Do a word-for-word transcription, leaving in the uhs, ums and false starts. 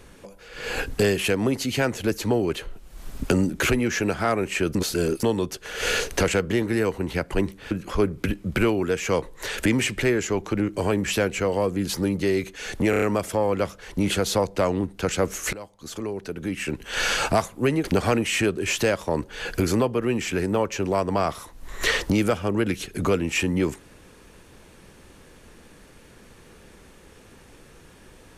sé muintí cheantar le mór an cruniú sin na háan siad nonad tá sé blian go léo chun cheappain chud bro le seo. Bhí me sé pléir seo chu a haimstead seo áhíl san déag ní ar má fáilach ní se sátáin tá se flachgus golóir a gúsin. Ach rinneach na haning siad isteachán agus an obair rinne le náid sin lá amach. Ní bheith an rilik a gáilinn sin nniuh.